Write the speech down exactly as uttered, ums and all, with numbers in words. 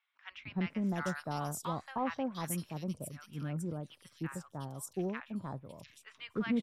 Country, country megastar, megastar while also having seven kids, you know, who likes to keep his style cool and casual. This new